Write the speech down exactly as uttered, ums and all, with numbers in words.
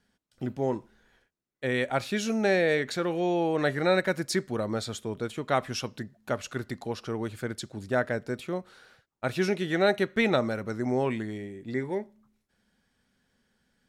Λοιπόν, ε, αρχίζουν ε, ξέρω εγώ, να γυρνάνε κάτι τσίπουρα μέσα στο τέτοιο. Κάποιος, κάποιος κριτικός ξέρω εγώ, έχει φέρει τσικουδιά, κάτι τέτοιο. Αρχίζουν και γυρνάνε και πίναμε, ρε παιδί μου, όλοι λίγο.